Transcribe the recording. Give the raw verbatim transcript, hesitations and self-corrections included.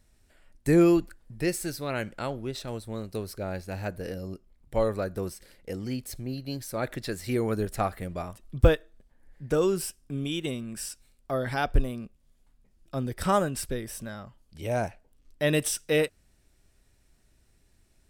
Dude, this is what I'm. I wish I was one of those guys that had the el- part of like those elites meetings, so I could just hear what they're talking about. But those meetings are happening on the common space now. Yeah, and it's it.